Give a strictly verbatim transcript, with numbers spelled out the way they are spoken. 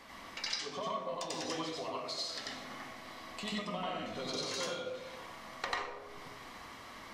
Return all waste products. Keep in mind, as I said,